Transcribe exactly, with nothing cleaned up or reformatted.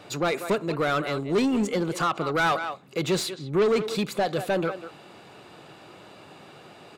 his right foot in the ground and leans into the top of the route, it just really keeps that defender